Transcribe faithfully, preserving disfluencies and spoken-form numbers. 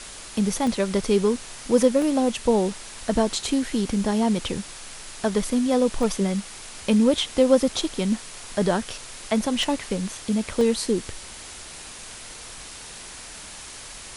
In the center of the table was a very large bowl, about two feet in diameter, of the same yellow porcelain, in which there was a chicken, a duck, and some shark fins in a clear soup.